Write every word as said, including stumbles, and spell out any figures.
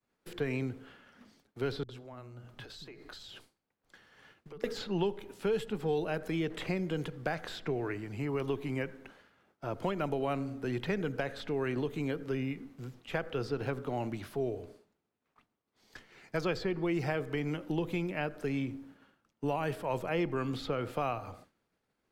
fifteen, verses one to six. But let's look first of all at the attendant backstory. And here we're looking at uh, point number one, the attendant backstory, looking at the, the chapters that have gone before. As I said, we have been looking at the life of Abram so far.